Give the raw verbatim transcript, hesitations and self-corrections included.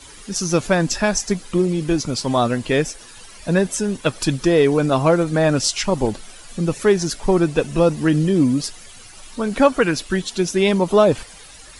This is a fantastic, gloomy business, O modern case, an incident of today when the heart of man is troubled, when the phrase is quoted that blood renews, when comfort is preached as the aim of life.